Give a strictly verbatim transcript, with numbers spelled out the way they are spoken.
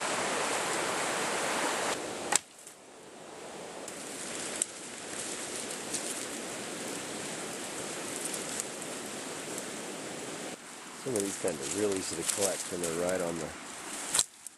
Some of these kind of real easy to collect when they're right on the